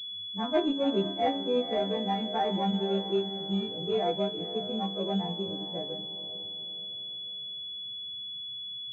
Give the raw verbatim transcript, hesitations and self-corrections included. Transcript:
Number beginning with S K seven nine five one zero eight B, and date I got is fifteenth October nineteen eighty-seven.